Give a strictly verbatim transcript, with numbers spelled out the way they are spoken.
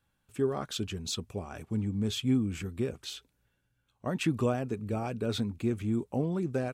of your oxygen supply when you misuse your gifts? Aren't you glad that God doesn't give you only that